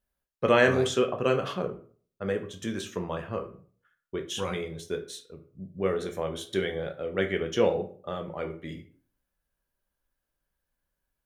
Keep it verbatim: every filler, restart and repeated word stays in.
But I am Right. also but I'm at home. I'm able to do this from my home, which Right. means that uh, whereas if I was doing a a regular job, um, I would be